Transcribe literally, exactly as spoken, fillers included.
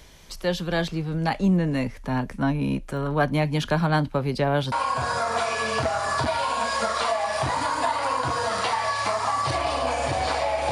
Czy też wrażliwym na innych, tak. No i to ładnie Agnieszka Holland powiedziała, że